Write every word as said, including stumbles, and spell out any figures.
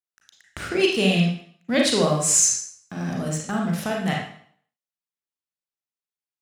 Pre-game rituals uh, with Elmer Fuddnet.